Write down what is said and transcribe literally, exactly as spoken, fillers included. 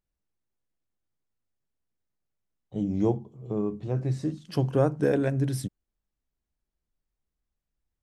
E, yok, e, pilatesi çok rahat değerlendirirsin.